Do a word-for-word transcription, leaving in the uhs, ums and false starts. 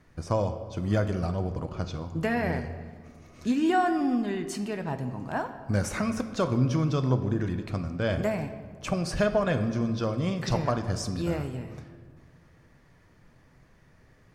그래서 좀 이야기를 나눠보도록 하죠. 네. 일 년을 징계를 받은 건가요? 네, 상습적 음주운전으로 물의를 일으켰는데 네. 총 세 번의 음주운전이 그래요. 적발이 됐습니다. 예, 예.